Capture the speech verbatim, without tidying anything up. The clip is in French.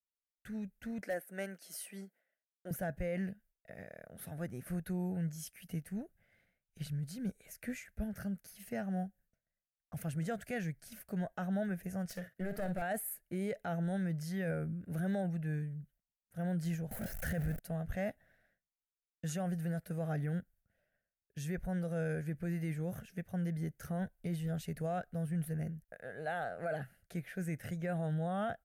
tout, toute la semaine qui suit, on s'appelle, euh, on s'envoie des photos, on discute et tout. Et je me dis, mais est-ce que je suis pas en train de kiffer Armand ? Enfin, je me dis, en tout cas, je kiffe comment Armand me fait sentir. Le temps passe et Armand me dit, euh, vraiment au bout de vraiment dix jours, quoi, très peu de temps après, j'ai envie de venir te voir à Lyon. Je vais prendre, euh, je vais poser des jours, je vais prendre des billets de train et je viens chez toi dans une semaine. Euh, là, voilà, quelque chose est trigger en moi